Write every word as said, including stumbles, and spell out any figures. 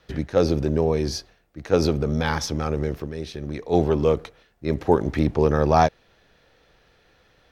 Because of the noise, because of the mass amount of information, we overlook the important people in our lives.